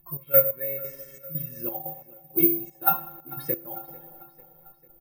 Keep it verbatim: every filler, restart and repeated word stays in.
quand j'avais six ans. Oui, c'est ça, ou sept ans.